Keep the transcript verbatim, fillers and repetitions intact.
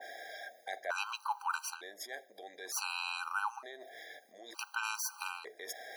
académico por excelencia, donde se reúnen múltiples eh,